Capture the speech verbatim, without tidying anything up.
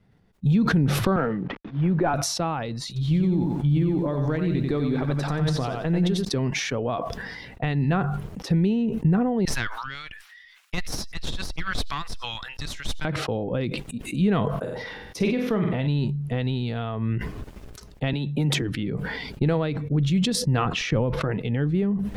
you confirmed, you got sides, you you are ready to go, you have a time slot, and they just don't show up. And not to me, not only is that rude, it's it's just irresponsible and disrespectful. Like, you know, take it from any any um any interview. You know, like, would you just not show up for an interview?